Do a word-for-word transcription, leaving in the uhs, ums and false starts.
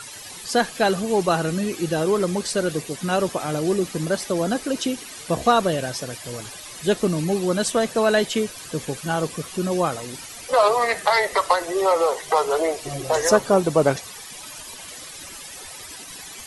سږکال هغو بهرنیو ادارو له موږ سره د کوکنارو په اړولو کې مرسته ونه کړه چې پخوا به یې راسره کوله، ځکه نو موږ ونه سوای کولی چې د کوکنارو کښتونه واړوو. سږکال د بدخشان